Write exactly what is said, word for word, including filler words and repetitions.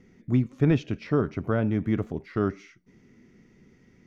We finished a church, a brand new, beautiful church